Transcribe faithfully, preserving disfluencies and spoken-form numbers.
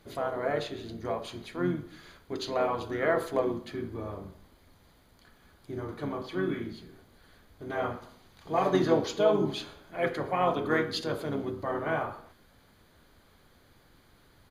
finer ashes and drops them through, which allows the airflow to, um, you know, to come up through easier. And now, a lot of these old stoves, after a while, the grate and stuff in them would burn out.